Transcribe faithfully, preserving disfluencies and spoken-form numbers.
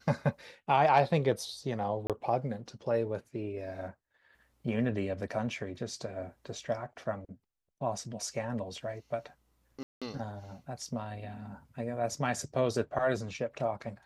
I I think it's, you know, repugnant to play with the uh, unity of the country just to distract from possible scandals, right? But Mm. uh, that's my uh, I guess that's my supposed partisanship talking.